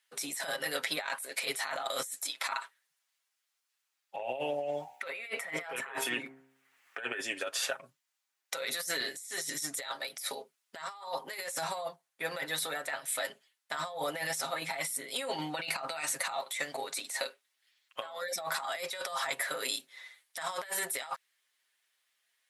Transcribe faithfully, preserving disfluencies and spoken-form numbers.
机车那个 P R 值可以差到二十几趴。哦，对，因为城乡差距，北北基比较强。对，就是事实是这样，没错。然后那个时候原本就说要这样分，然后我那个时候一开始，因为我们模拟考都还是考全国机车，然后我那时候考，哎，就都还可以。然后但是只要